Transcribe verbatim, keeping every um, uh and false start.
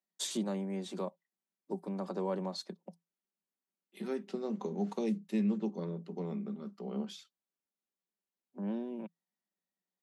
きなイメージが僕の中ではありますけど。意外となんか僕は行ってのどかなとこなんだなと思いました。うーん。